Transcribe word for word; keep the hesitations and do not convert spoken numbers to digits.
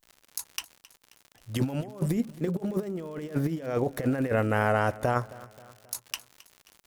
Jumamothi nĩguo mũthenya ũrĩa thiaga gũkenanĩra na arata.